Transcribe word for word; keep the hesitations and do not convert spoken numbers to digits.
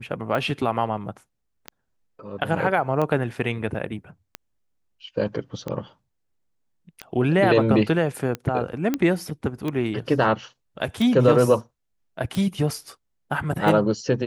مش مبقاش يطلع معاهم عامة. اه ده اخر حاجة حقيقي. عملوها كان الفرنجة تقريبا. مش فاكر بصراحة. واللعبة كان الليمبي. طلع في بتاع الليمبي يا اسطى، انت بتقول ايه يا أكيد اسطى؟ عارف. اكيد كده يا اسطى. رضا. اكيد يا اسطى. احمد على حلمي. جثتي.